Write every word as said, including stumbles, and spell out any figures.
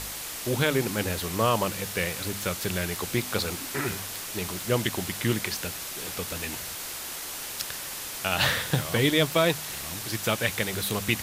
puhelin menee sun naaman eteen ja sit sä oot silleen niinku pikkasen niinku jompikumpi kylkistä tota niin, ää, peiliä päin. Ja sit sä oot ehkä niinku, sulla on pitkä